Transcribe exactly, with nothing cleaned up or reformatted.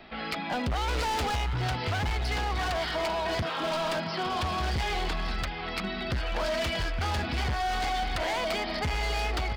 I'm on my way to find you at home. You're too late. Where you gonna get? When this feeling is